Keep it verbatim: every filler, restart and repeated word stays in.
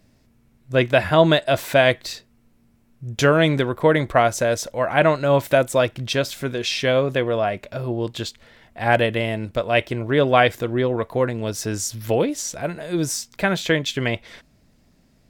like the helmet effect during the recording process, or I don't know if that's like just for this show. They were like, oh, we'll just add it in. But like in real life, the real recording was his voice. I don't know. It was kind of strange to me.